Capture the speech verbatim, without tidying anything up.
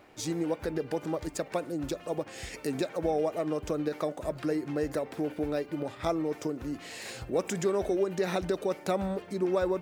jini wakkande boto mabɓe capanɗe joɗɗoɓa e joɗɗoɓa o waɗanno toon nde kanko Ablaye Mayga propos ngaji ɗimo haalno toon ɗi wattu joni ko wondi haalde ko tam iɗum wawi